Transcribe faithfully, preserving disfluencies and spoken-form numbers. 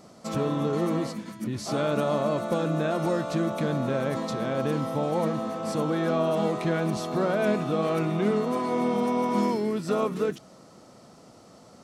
to lose. He set up a network to connect and inform, so we all can spread the news of the